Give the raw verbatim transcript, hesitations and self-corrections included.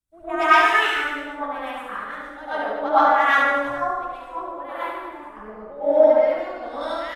ย้ายให้อันนี้ลงในสารเออเดี๋ยวกูเอา